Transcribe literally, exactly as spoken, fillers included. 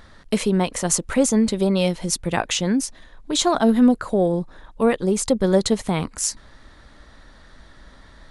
If he makes us a present of any of his productions, we shall owe him a call, or at least a billet of thanks.